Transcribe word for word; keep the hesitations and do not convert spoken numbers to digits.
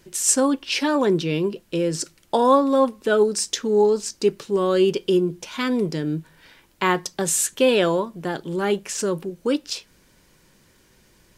So challenging is all of those tools deployed in tandem at a scale that likes of which